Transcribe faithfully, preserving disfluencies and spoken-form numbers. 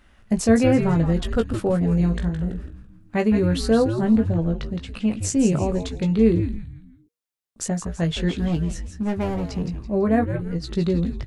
And Sergei Ivanovich put before him the alternative. Either you are so undeveloped that you can't see all that you can do, sacrifice your dreams, your vanity, or whatever it is to do it.